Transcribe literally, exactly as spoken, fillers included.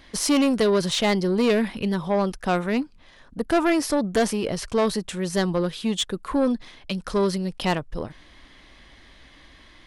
The ceiling there was a chandelier in a holland covering. The covering so dusty as closely to resemble a huge cocoon enclosing a caterpillar.